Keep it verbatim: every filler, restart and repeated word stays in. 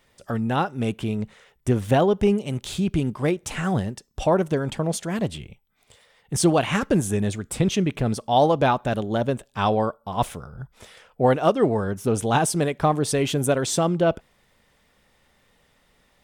are not making developing and keeping great talent part of their internal strategy. And so what happens then is retention becomes all about that eleventh hour offer. Or in other words, those last minute conversations that are summed up